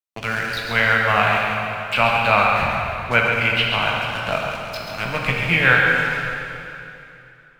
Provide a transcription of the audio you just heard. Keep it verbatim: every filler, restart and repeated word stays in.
is where my JavaDoc web page file is up. So when I look in here,